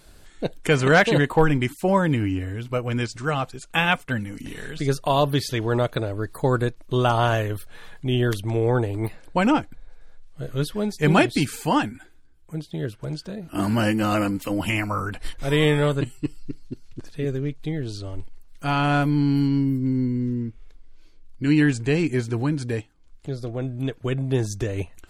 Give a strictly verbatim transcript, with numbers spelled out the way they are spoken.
Because we're actually recording before New Year's, but when this drops, it's after New Year's. Because obviously we're not going to record it live New Year's morning. Why not? It was Wednesday. It New might Year's. be fun. When's New Year's? Wednesday? Oh my God, I'm so hammered. I didn't even know that the day of the week New Year's is on. Um, New Year's Day is the Wednesday. Is the Wednesday.